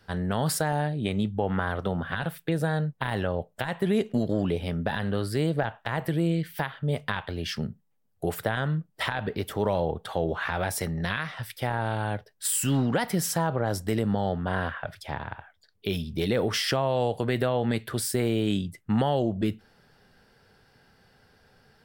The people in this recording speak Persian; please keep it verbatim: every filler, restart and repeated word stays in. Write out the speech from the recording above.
الناس یعنی با مردم حرف بزن، علی قدر عقولهم، به اندازه و قدر فهم عقلشون. گفتم طبع تو را تا هوس نحو کرد، صورت صبر از دل ما محو کرد. ای دل عشاق به دام تو صید، ما به